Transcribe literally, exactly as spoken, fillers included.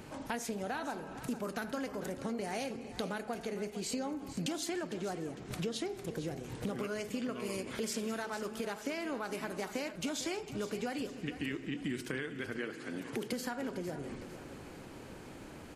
al señor Ábalos y por tanto le corresponde a él tomar cualquier decisión. Yo sé lo que yo haría, yo sé lo que yo haría. No puedo decir lo que el señor Ábalos quiere hacer o va a dejar de hacer. Yo sé lo que yo haría. ¿Y, y, y usted dejaría el escaño? Usted sabe lo que yo haría.